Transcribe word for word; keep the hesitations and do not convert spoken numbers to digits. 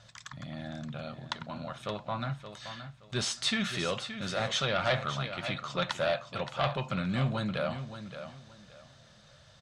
And uh, we'll get one more Philip on there. Philip on there. This to field is actually a hyperlink. If you click that, it'll pop open a new window.